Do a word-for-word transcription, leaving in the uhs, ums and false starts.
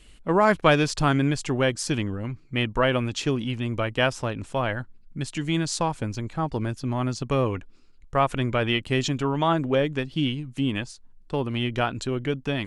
Arrived by this time in Mister Wegg's sitting room, made bright on the chilly evening by gaslight and fire, Mister Venus softens and compliments him on his abode, profiting by the occasion to remind Wegg that he, Venus, told him he had gotten to a good thing.